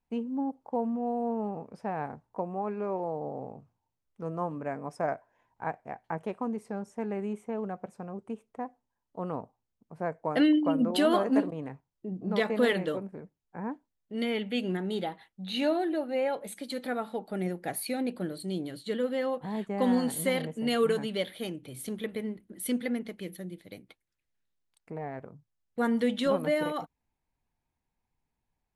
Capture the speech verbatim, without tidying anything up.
Autismo, ¿cómo, o sea, cómo lo, lo nombran? O sea, ¿a, a- a qué condición se le dice una persona autista o no? O sea, cuan- Mm, cuando uno Yo, mm, determina, de no tiene acuerdo. condición. Ajá, Nel Bigman, mira, yo lo veo, es que yo trabajo con educación y con los niños, yo lo veo ah, como un ya, ser imagínese. Ajá, neurodivergente, simplemente, simplemente piensan diferente. claro. Cuando yo Bueno, sí, veo